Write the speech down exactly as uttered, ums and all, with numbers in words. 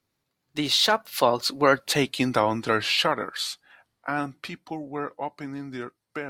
The shopfolk were taking down their shutters, and people were opening their